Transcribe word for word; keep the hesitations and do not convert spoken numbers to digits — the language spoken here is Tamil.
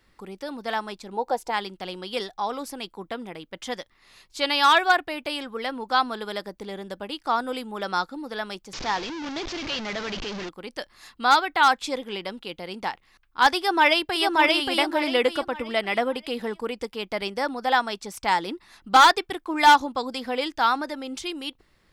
குறித்து முதலமைச்சர் மு க ஸ்டாலின் தலைமையில் ஆலோசனைக் கூட்டம் நடைபெற்றது. சென்னை ஆழ்வார்பேட்டையில் உள்ள முகாம் அலுவலகத்தில் இருந்தபடி காணொலி மூலமாக முதலமைச்சர் ஸ்டாலின் முன்னெச்சரிக்கை நடவடிக்கைகள் குறித்து மாவட்ட ஆட்சியர்களிடம் கேட்டறிந்தார். அதிக மழை பெய்ய மழை இடங்களில் எடுக்கப்பட்டுள்ள நடவடிக்கைகள் குறித்து கேட்டறிந்த முதலமைச்சர் ஸ்டாலின் பாதிப்பிற்குள்ளாகும் பகுதிகளில் தாமதமின்றி மீட்பு